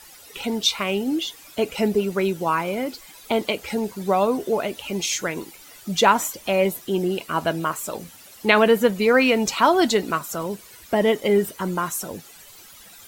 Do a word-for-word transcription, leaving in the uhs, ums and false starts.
can change, it can be rewired, and it can grow or it can shrink, just as any other muscle. Now, it is a very intelligent muscle, but it is a muscle.